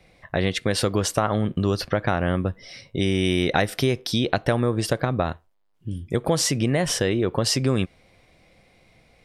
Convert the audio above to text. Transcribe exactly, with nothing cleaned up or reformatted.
A gente começou a gostar um do outro pra caramba. E aí fiquei aqui até o meu visto acabar. Hum. Eu consegui nessa aí, eu consegui um